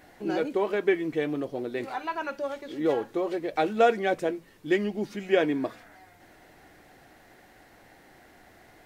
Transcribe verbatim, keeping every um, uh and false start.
na toxe be gin kay mo ko ngalen Allah kana toxe ke yo toxe ke Allah nyatan lenyugo filiani ma